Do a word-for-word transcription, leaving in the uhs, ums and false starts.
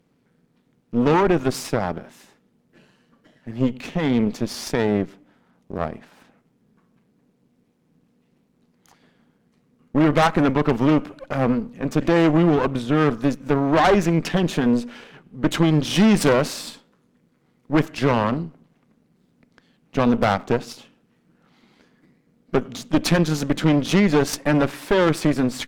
Lord of the Sabbath, and he came to save life. We are back in the book of Luke, um, and today we will observe the, the rising tensions between Jesus with John, John the Baptist, but the tensions between Jesus and the Pharisees and